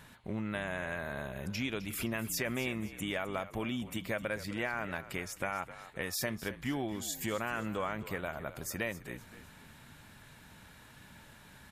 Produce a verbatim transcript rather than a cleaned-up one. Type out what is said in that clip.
un eh, giro di finanziamenti alla politica brasiliana che sta eh, sempre più sfiorando anche la, la Presidente